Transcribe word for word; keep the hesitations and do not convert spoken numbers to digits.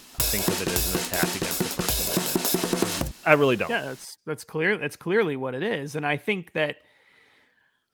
think of it as an attack against the First Amendment. I really don't. Yeah, that's that's clear. That's clearly what it is, and I think that